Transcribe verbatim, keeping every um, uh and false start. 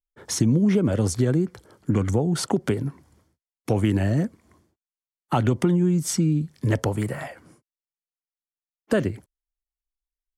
si můžeme rozdělit do dvou skupin. Povinné a doplňující nepovinné. Tedy